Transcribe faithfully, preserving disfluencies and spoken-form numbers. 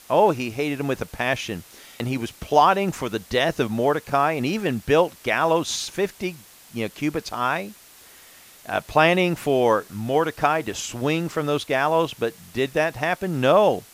Oh, he hated him with a passion. And he was plotting for the death of Mordecai and even built gallows fifty you know, cubits high, uh, planning for Mordecai to swing from those gallows. But did that happen? No.